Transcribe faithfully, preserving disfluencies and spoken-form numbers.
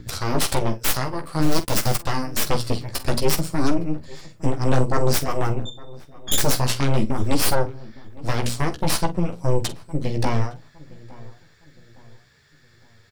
drauf, der Cybercrime hat. Das heißt, da ist richtig Expertise vorhanden. In anderen Bundesländern ist es wahrscheinlich noch nicht so weit fortgeschritten und wie der